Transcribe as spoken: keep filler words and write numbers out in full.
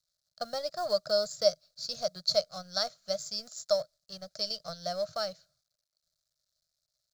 A medical worker said she had to check on live vaccines stored in a clinic on level five.